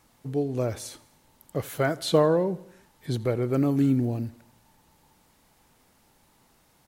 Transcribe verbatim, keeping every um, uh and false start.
less. A fat sorrow is better than a lean one.